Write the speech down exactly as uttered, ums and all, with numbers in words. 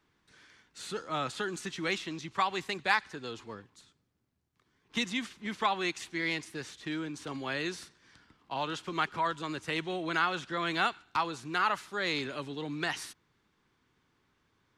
C- uh, certain situations, you probably think back to those words. Kids, you've, you've probably experienced this too in some ways. I'll just put my cards on the table. When I was growing up, I was not afraid of a little mess.